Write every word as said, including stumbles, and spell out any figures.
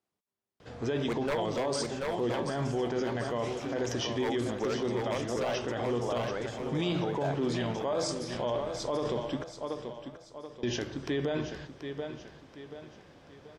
Az egyik oka az az, hogy nem volt ezeknek a fejlesztési régióknak közigazgatási hatásköre, holott a mi konklúziónk az, az adatok tükrében,